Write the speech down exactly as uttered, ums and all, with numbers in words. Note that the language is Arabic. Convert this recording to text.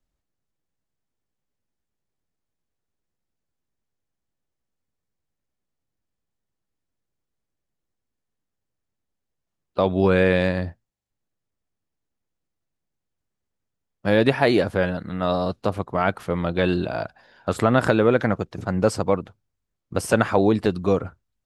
طب و هي دي حقيقة فعلا، انا اتفق معاك في مجال. اصلا انا خلي بالك انا كنت في هندسة برضه، بس انا حولت تجارة.